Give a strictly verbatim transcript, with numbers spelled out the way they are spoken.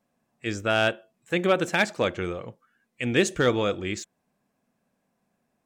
is that, think about the tax collector, though. In this parable, at least,